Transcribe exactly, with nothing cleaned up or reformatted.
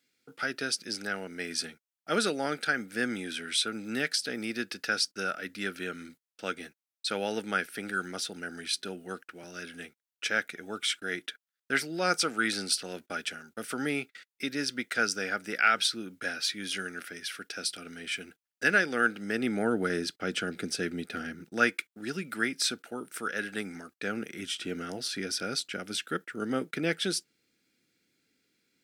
PyTest is now amazing. I was a long-time Vim user, so next I needed to test the IdeaVim plugin, so all of my finger muscle memory still worked while editing. Check, it works great. There's lots of reasons to love PyCharm, but for me, it is because they have the absolute best user interface for test automation. Then I learned many more ways PyCharm can save me time, like really great support for editing Markdown, H T M L, C S S, JavaScript, remote connections,